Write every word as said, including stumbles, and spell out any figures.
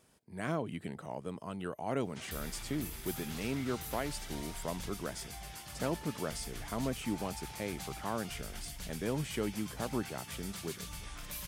Now you can call them on your auto insurance too with the Name Your Price tool from Progressive. Tell Progressive how much you want to pay for car insurance, and they'll show you coverage options with it.